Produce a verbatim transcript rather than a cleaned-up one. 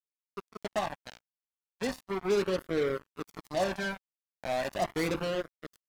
This will really go for, it's larger, uh, it's upgradable, it's